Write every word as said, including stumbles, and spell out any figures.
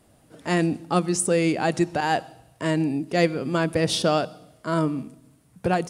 And obviously I did that and gave it my best shot, um, but I